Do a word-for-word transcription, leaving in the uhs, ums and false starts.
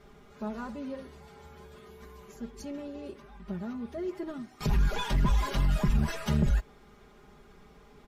बड़ा भी है, सच्ची में ये बड़ा होता है इतना?